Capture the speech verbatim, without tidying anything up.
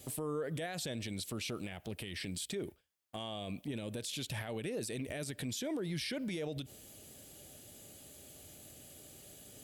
for gas engines for certain applications too. Um, you know, that's just how it is. And as a consumer, you should be able to